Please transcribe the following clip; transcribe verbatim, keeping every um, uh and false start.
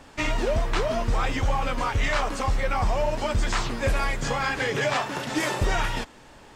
Why you all in my ear talking a whole bunch of shit that I ain't trying to hear? Get back.